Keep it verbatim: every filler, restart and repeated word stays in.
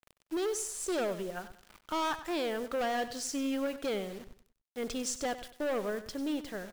"Miss Sylvia, I am glad to see you again," and he stepped forward to meet her.